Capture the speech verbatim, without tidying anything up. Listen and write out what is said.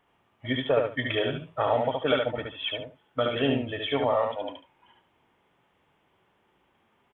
Gustav Hügel a remporté la compétition malgré une blessure à un tendon.